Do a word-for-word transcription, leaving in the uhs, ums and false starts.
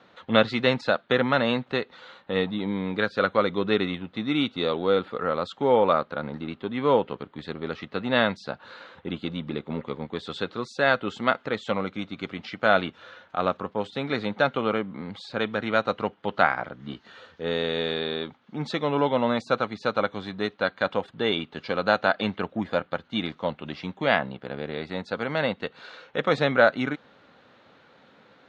una residenza permanente eh, di, mh, grazie alla quale godere di tutti i diritti, dal welfare alla scuola, tranne il diritto di voto, per cui serve la cittadinanza, è richiedibile comunque con questo settled status, ma tre sono le critiche principali alla proposta inglese. Intanto dovrebbe, sarebbe arrivata troppo tardi. Eh, in secondo luogo non è stata fissata la cosiddetta cut-off date, cioè la data entro cui far partire il conto dei cinque anni per avere residenza permanente, e poi sembra irri-